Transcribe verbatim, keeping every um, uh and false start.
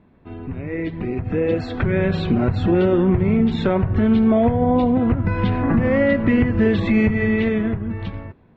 Maybe this Christmas will mean something more. Maybe this year